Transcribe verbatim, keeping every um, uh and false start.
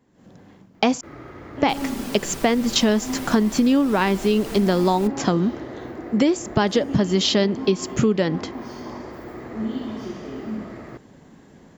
As we expect expenditures to continue rising in the long term, this budget position is prudent.